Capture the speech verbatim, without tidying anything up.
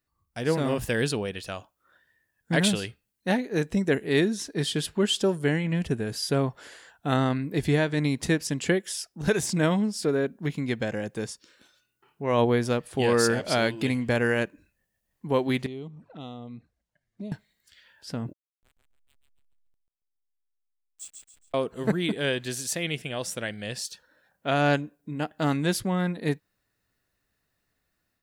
I don't so, know if there is a way to tell. Actually. Yeah, I think there is. It's just we're still very new to this. So um, if you have any tips and tricks, let us know so that we can get better at this. We're always up for yes, uh, getting better at what we do. Um, yeah. So. Oh, re- uh, does it say anything else that I missed? Uh, not, on this one, it